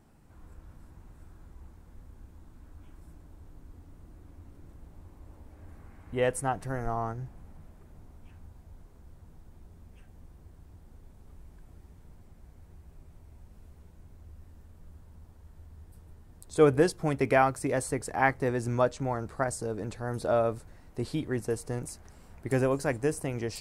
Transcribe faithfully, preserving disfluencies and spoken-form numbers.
Yeah, it's not turning on. So at this point, the Galaxy S six Active is much more impressive in terms of the heat resistance, because it looks like this thing just